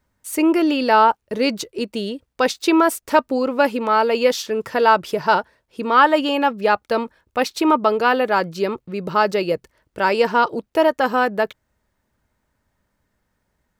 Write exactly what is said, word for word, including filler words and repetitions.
सिङ्गलीला रिज् इति पश्चिमस्थपूर्वहिमालयशृङ्खलाभ्यः हिमालयेन व्याप्तं पश्चिमबङ्गालराज्यं विभाजयत्, प्रायः उत्तरतः दक्षिणं।